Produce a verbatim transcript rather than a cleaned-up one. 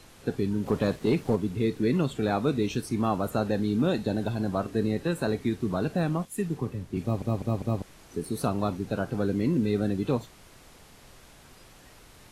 පෙන්නුම් කොට ඇත්තේ කොවිඩ් හේතුවෙන් ඕස්ට්‍රේලියාව දේශ සීමා වසා දැමීම ජනගහන වර්ධනයට සැලකිය යුතු බලපෑමක් සිදු කොට ඇති බව සෙසු සංවර්ධිත රටවල මෙන් මේ වන විට